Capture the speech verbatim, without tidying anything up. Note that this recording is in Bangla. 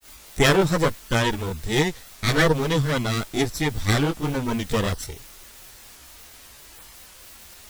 তেরো হাজার টাকার মধ্যে আমার মনে হয় না এর চেয়ে ভালো কোনো মনিটর আছে।